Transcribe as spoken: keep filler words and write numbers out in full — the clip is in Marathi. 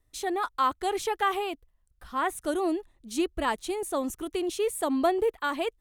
क्षण आकर्षक आहेत, खास करून जी प्राचीन संस्कृतींशी संबंधित आहेत.